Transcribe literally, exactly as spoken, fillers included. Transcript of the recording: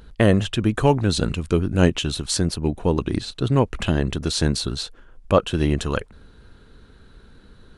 And to be cognizant of the natures of sensible qualities does not pertain to the senses, but to the intellect.